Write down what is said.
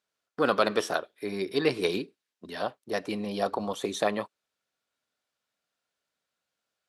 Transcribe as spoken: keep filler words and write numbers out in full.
Bueno, para empezar, eh, él es gay, ¿ya? Ya tiene ya como seis años.